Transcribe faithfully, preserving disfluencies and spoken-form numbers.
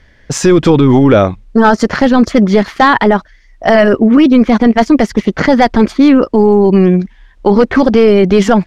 C'est autour de vous, là. Non, c'est très gentil de dire ça. Alors, euh, oui, d'une certaine façon, parce que je suis très attentive au, au retour des, des gens.